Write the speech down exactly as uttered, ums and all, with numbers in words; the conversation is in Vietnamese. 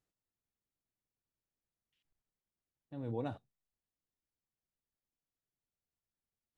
Năm mười bốn à?